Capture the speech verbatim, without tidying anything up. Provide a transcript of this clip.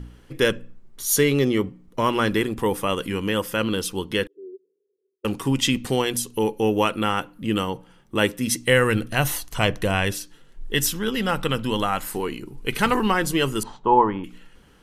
that saying in your online dating profile that you're a male feminist will get some coochie points or, or whatnot, you know, like these Aaron F type guys, it's really not going to do a lot for you. It kind of reminds me of the story